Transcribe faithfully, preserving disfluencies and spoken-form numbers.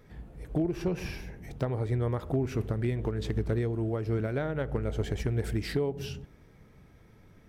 cursos, estamos haciendo más cursos también con el Secretariado Uruguayo de la Lana, con la Asociación de Free Shops.